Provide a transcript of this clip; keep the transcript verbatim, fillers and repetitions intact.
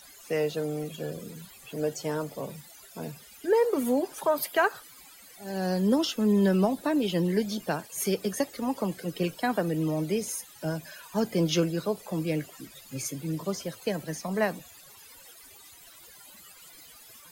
C'est, je, je, je me tiens pas. Ouais. Même vous, Franziska? euh, Non, je ne mens pas, mais je ne le dis pas. C'est exactement comme quand quelqu'un va me demander euh, « Oh, t'as une jolie robe, combien elle coûte ?» Mais c'est d'une grossièreté invraisemblable.